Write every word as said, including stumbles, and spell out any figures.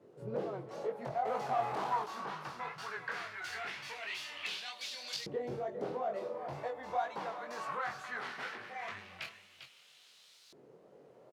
None. If you ever come close, you can smoke with a gun, your gun buddy. Now we doing the game like we run it. Everybody up in this rap shit.